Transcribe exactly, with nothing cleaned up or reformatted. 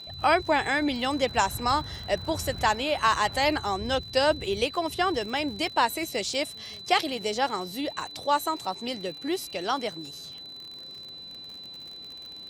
un virgule un million de déplacements pour cette année à Athènes en octobre et les confiants de même dépasser ce chiffre car il est déjà rendu à trois cent trente mille de plus que l'an dernier.